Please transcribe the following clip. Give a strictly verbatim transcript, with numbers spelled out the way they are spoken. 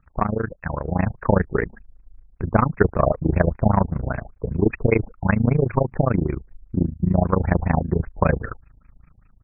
fired our last cartridge. The doctor thought we had a thousand left, in which case I may as well tell you you'd never have had this pleasure.